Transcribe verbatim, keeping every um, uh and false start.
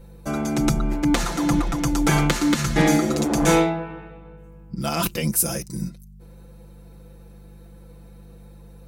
Nachdenkseiten.